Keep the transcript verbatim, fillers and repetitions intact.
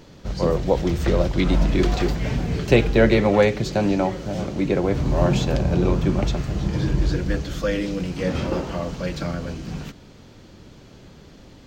or what we feel like we need to do to take their game away, because then, you know, uh, we get away from ours uh, a little too much sometimes. Is it, is it a bit deflating when you get all that power play time and